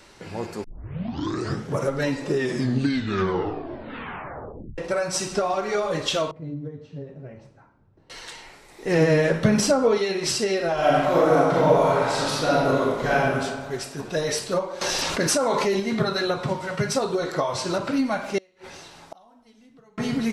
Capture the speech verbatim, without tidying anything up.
È molto veramente in linea. È transitorio è ciò che invece resta. Eh, pensavo ieri sera, ancora un po', adesso stando con calma su questo testo, pensavo che il libro dell'Apocalisse, pensavo due cose. La prima che